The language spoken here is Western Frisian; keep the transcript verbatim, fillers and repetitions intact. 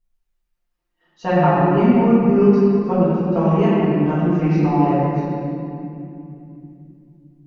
Sy hawwe gjin goed byld fan it tal jitten dat yn Fryslân libben.